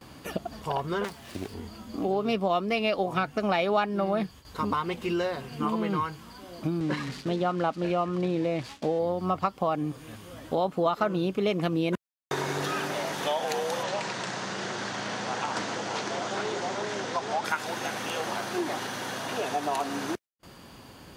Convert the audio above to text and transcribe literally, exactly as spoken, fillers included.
ผอมนะโอ้ไม่ผอมได้ไงอกหักตั้งหลายวันนะเว้ยขับมาไม่กินเลยนอนก็ไม่นอนไม่ยอมหลับไม่ยอมนี่เลยโอ้มาพักผ่อนโอ้ผัวเขาหนีไปเล่นเขมรก็ขอขังคนอย่างเดียวเนี่ยมานอน